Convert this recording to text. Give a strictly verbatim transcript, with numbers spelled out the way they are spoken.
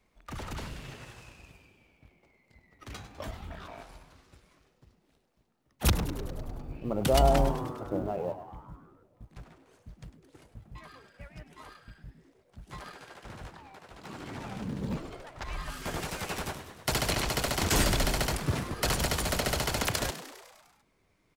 I'm gonna die. Okay, not yet.